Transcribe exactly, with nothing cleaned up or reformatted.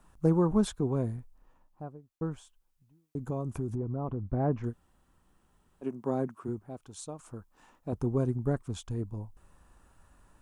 They were whisked away, having first duly gone through the amount of badgering bride and bridegroom have to suffer at the wedding breakfast table.